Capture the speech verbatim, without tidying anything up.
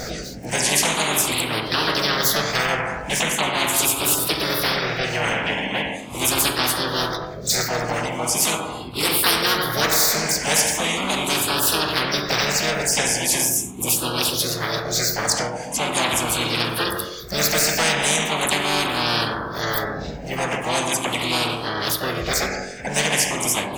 There's different formats you can do. Now we can also have different formats to specifically define when you're editing, right? It is also possible with just for the body policy. So you can find out what suits best for you, and there's also a handy guide here which says which is this language, which is higher, which is faster. So that is also really helpful. So you specify a name for whatever uh, uh, you want to call this particular uh, S Q L dataset, and then you can export the site.